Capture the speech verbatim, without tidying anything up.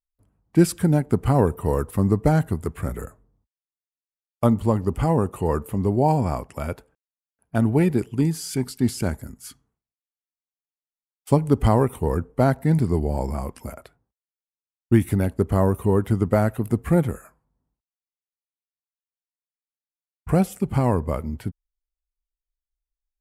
Disconnect the power cord from the back of the printer. Unplug the power cord from the wall outlet and wait at least sixty seconds. Plug the power cord back into the wall outlet. Reconnect the power cord to the back of the printer. Press the power button to